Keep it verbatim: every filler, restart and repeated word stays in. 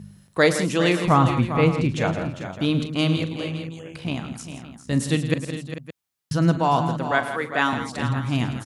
Grace and Julia Crosby faced each other, beamed amiably, hands, then stood on the ball that the referee balanced in her hands.